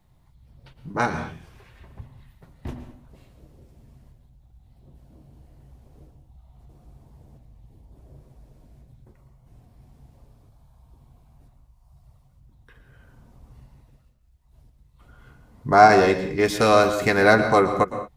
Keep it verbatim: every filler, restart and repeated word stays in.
Vale. Vaya, y eso es general por, por